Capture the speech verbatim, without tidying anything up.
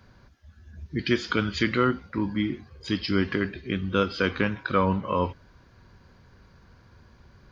It is considered to be situated in the second crown of